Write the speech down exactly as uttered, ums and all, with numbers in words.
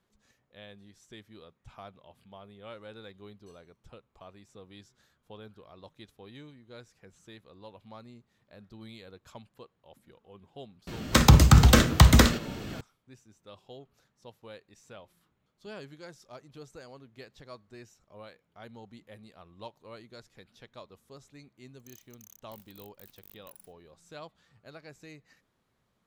and you save you a ton of money, right? Rather than going to like a third-party service for them to unlock it for you, you guys can save a lot of money and doing it at the comfort of your own home. So yeah, this is the whole software itself. So yeah, if you guys are interested and want to get check out this, alright, iMobi Any Unlocked, alright, you guys can check out the first link in the video description down below and check it out for yourself. And like I say,